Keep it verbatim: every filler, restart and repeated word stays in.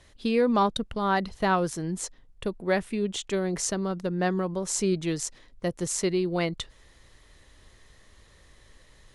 Here multiplied thousands took refuge during some of the memorable sieges that the city went